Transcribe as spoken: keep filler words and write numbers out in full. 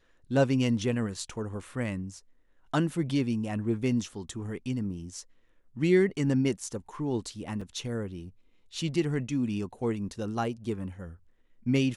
loving and generous toward her friends, unforgiving and revengeful to her enemies. Reared in the midst of cruelty and of charity, she did her duty according to the light given her, made